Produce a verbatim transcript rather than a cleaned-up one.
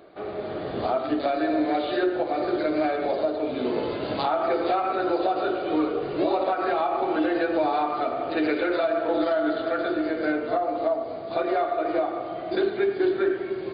आपकी तालीम माशियत को हासिल करना है वसा को मिलो, आपके साथ में वसा से वो वसा के आपको मिलेंगे तो आपका एक एजेंडा, एक प्रोग्राम, स्ट्रेटेजी के तहत गाँव गाँव, खरिया खरिया, डिस्ट्रिक्ट डिस्ट्रिक्ट